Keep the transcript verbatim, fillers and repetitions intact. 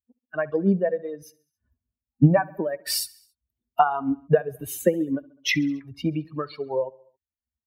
And I believe that it is Netflix um, that is the same to the T V commercial world.